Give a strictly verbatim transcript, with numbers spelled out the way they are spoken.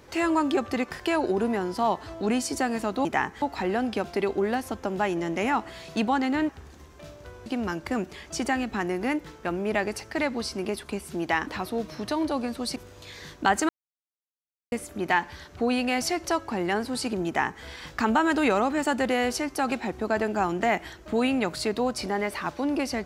태양광 기업들이 크게 오르면서 우리 시장에서도 관련 기업들이 올랐었던 바 있는데요. 이번에는 인 만큼 시장의 반응은 면밀하게 체크를 해보시는 게 좋겠습니다. 다소 부정적인 소식 마지막 습니다. 보잉의 실적 관련 소식입니다. 간밤에도 여러 회사들의 실적이 발표가 된 가운데 보잉 역시도 지난해 사 분기 실적